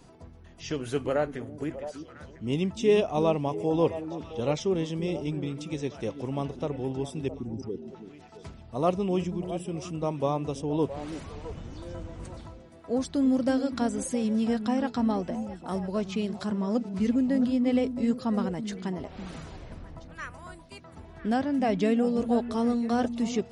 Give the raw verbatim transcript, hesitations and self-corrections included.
щоб забирати вбитих. Менимче алар макоолор жарашуу режими эң биринчи кезекте курмандыктар болбосун деп билдирет. Алардын ой жүгүртүүсүн ушундан баамдаса болот. Оштун мурдагы казысы эмнеге кайра камалды? Ал буга чейин кармалып, бир күндөн кийин эле үй камагына чыккан эле. Нарында жайлоолорго калың кар түшүп,